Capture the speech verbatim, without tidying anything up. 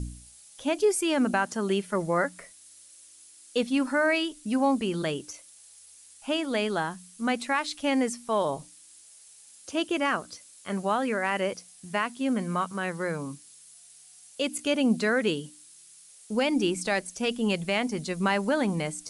Can't you see I'm about to leave for work? If you hurry, you won't be late. Hey Layla, my trash can is full. Take it out, and while you're at it, vacuum and mop my room. It's getting dirty. Wendy starts taking advantage of my willingness